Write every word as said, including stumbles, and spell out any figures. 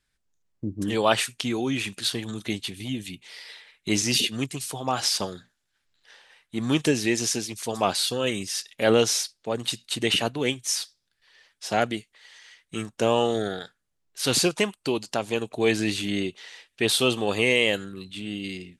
Uhum. Eu acho que hoje, principalmente no mundo que a gente vive, existe muita informação. E muitas vezes essas informações, elas podem te, te deixar doentes, sabe? Então, se você o tempo todo tá vendo coisas de pessoas morrendo, de